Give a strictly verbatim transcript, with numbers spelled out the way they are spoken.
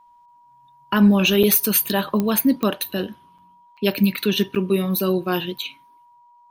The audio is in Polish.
A może jest to strach o własny portfel, jak niektórzy próbują zauważyć?